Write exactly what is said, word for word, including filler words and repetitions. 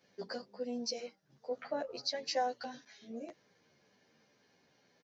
mpinduka kuri njye kuko icyo nshaka ni